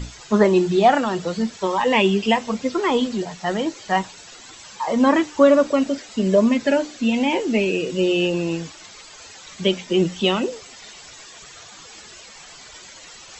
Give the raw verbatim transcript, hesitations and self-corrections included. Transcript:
pues en invierno, entonces toda la isla, porque es una isla, ¿sabes? O sea, no recuerdo cuántos kilómetros tiene de, de, de extensión.